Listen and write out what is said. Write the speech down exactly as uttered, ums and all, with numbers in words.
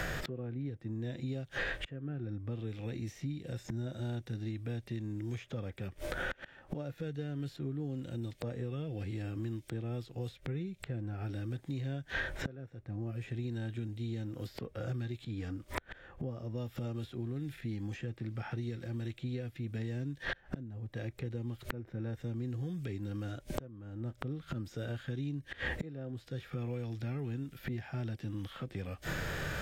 أسترالية نائية شمال البر الرئيسي أثناء تدريبات مشتركة. وأفاد مسؤولون أن الطائرة وهي من طراز أوسبري كان على متنها ثلاثة وعشرين جنديا أمريكيا. وأضاف مسؤول في مشاة البحرية الأمريكية في بيان أنه تأكد مقتل ثلاثة منهم بينما تم نقل خمسة آخرين إلى مستشفى رويال داروين في حالة خطرة.